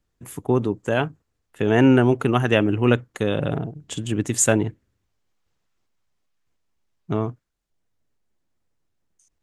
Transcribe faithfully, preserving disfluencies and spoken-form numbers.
في كود وبتاع، فيما ان ممكن واحد يعمله لك آه، تشات جي بي تي في ثانية. اه.